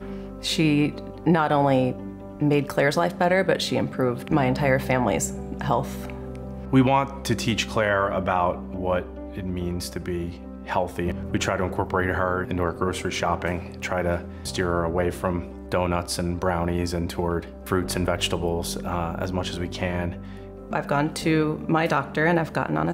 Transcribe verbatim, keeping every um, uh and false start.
She not only made Claire's life better, but she improved my entire family's health. We want to teach Claire about what it means to be healthy. We try to incorporate her into our grocery shopping, try to steer her away from donuts and brownies and toward fruits and vegetables uh, as much as we can. I've gone to my doctor and I've gotten on a